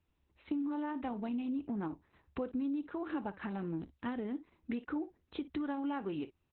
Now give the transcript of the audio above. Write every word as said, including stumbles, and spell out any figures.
सिंहला दावबायनायनि उनाव पद्मिनीखौ हाबा खालामो आरो बिखौ चित्तूराव लाबोयो।